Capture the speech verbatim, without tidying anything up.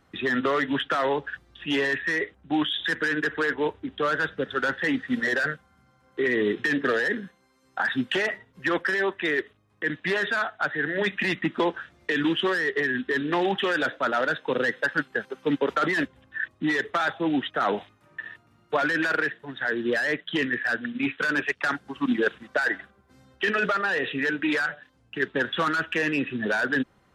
Diciendo hoy Gustavo, si ese bus se prende fuego y todas esas personas se incineran eh, dentro de él. Así que yo creo que empieza a ser muy crítico el uso de, el, el no uso de las palabras correctas frente a estos comportamientos. Y de paso, Gustavo, ¿cuál es la responsabilidad de quienes administran ese campus universitario? ¿Qué nos van a decir el día que personas queden incineradas dentro